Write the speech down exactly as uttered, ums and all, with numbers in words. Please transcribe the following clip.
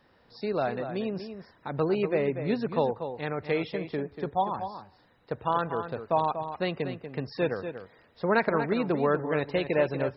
Sila, and it means, I believe, a musical annotation to, to pause, to ponder, to thought, think, and consider. So we're not going to read the word, we're going to take it as a